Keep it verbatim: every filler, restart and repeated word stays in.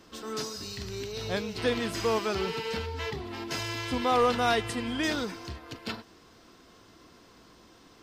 and Dennis Bovell tomorrow night in Lille.